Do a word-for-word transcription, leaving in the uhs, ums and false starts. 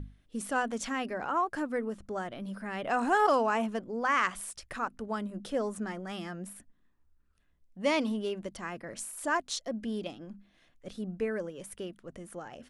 He saw the tiger all covered with blood, and he cried, "Oh-ho! I have at last caught the one who kills my lambs." Then he gave the tiger such a beating that he barely escaped with his life.